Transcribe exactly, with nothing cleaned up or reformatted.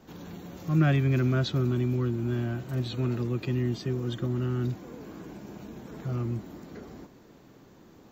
I'm not even going to mess with them any more than that. I just wanted to look in here and see what was going on. Um,